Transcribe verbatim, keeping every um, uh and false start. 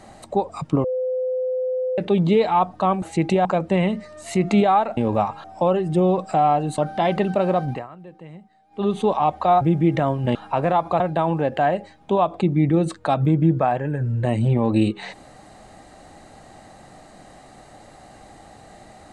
को अपलोड। तो ये आप काम सी टी आर करते हैं, सी टी आर नहीं होगा। और जो और टाइटल पर अगर आप ध्यान देते हैं तो दोस्तों आपका कभी भी डाउन नहीं, अगर आपका डाउन रहता है तो आपकी वीडियोस कभी भी वायरल नहीं होगी।